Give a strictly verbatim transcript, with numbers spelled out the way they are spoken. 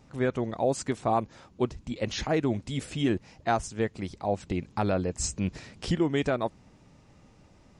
Wertungen ausgefahren und die Entscheidung, die fiel erst wirklich auf den allerletzten Kilometern.